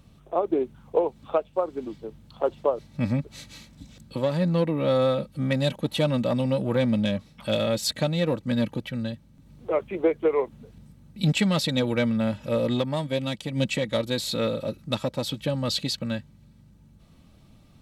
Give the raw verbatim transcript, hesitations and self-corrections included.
Ադե, օ, խաչպար գլուտ եմ, խաչպար։ Վահե նոր մեներկության անունը ուրեմն է, քանի երորդ մեներկությունն է։ Դասի վեցերորդն է։ Ինչի մասին է ուրեմն լման վերնակիրը չէ, կարծես նախատասության մաս սկիզբն է։